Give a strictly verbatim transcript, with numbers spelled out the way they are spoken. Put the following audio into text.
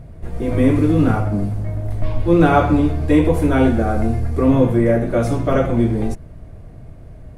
e membro do NAPNE. O NAPNE tem por finalidade promover a educação para a convivência